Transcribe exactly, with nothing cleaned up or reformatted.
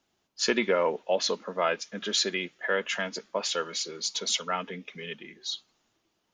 CityGo also provides intercity paratransit bus services to surrounding communities.